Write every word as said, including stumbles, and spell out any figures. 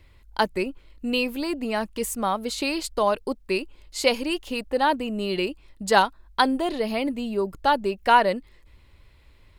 ਅਤੇ ਨੇਵਲੇ ਦੀਆਂ ਕਿਸਮਾਂ ਵਿਸ਼ੇਸ਼ ਤੌਰ ਉੱਤੇ ਸ਼ਹਿਰੀ ਖੇਤਰਾਂ ਦੇ ਨੇੜੇ ਜਾਂ ਅੰਦਰ ਰਹਿਣ ਦੀ ਯੋਗਤਾ ਦੇ ਕਾਰਨ